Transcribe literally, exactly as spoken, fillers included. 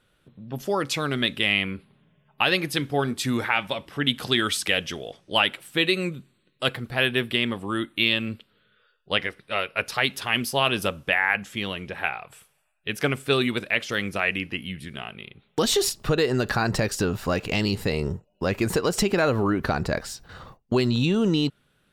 before a tournament game, I think it's important to have a pretty clear schedule. Like, fitting a competitive game of Root in, like, a, a, a tight time slot is a bad feeling to have. It's going to fill you with extra anxiety that you do not need. Let's just put it in the context of, like, anything. Like, instead, let's take it out of a Root context. When you need